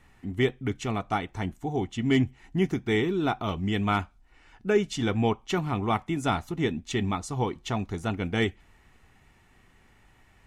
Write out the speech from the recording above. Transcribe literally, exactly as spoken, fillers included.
Viện được cho là tại thành phố Hồ Chí Minh nhưng thực tế là ở Myanmar. Đây chỉ là một trong hàng loạt tin giả xuất hiện trên mạng xã hội trong thời gian gần đây.